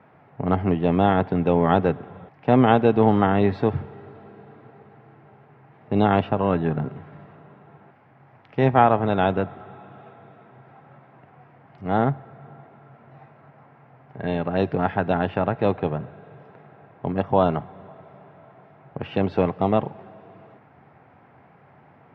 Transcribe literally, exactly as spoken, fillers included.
ونحن جماعة ذو عدد. كم عددهم مع يوسف؟ اثنا عشر رجلا. كيف عرفنا العدد؟ ها؟ رأيت أحد عشر كوكبا هم إخوانه، والشمس والقمر